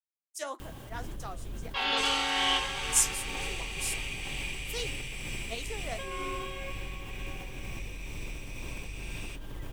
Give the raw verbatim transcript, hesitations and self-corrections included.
就可能要去找寻一些安慰剂，其实是往生。所以每一个人